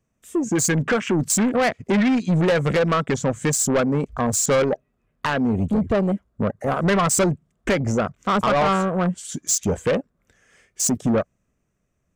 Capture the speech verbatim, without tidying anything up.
C'est, c'est une coche au-dessus. Ouais. Et lui, il voulait vraiment que son fils soit né en sol américain. Il tenait. Ouais. Même en sol texan. En Alors, en, ouais. ce qu'il a fait, c'est qu'il a